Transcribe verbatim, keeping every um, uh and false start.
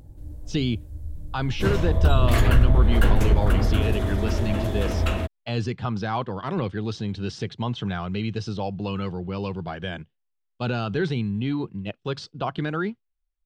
See, I'm sure that uh, a number of you probably have already seen it if you're listening to this as it comes out, or I don't know if you're listening to this six months from now, and maybe this is all blown over, well over by then. But uh, there's a new Netflix documentary